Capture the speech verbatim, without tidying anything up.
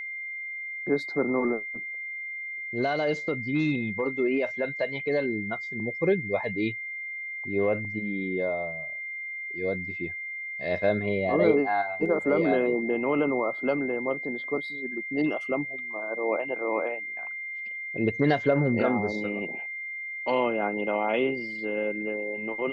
كريستوفر نولان. لا لا يا اسطى، اديني برضو ايه افلام تانية كده لنفس المخرج الواحد ايه يودي آه، يودي فيها. آه، فاهم، هي اه، رايقه كده افلام رايقه رايقه. ل- لنولان وافلام لمارتن سكورسيزي، الاثنين افلامهم روقان الروقان يعني. الاتنين افلامهم جامده الصراحه. يعني اه يعني لو عايز آه، لنولان